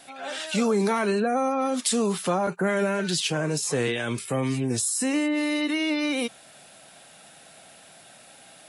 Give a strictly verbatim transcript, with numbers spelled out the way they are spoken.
You ain't gotta love too far, girl. I'm just trying to say I'm from the city.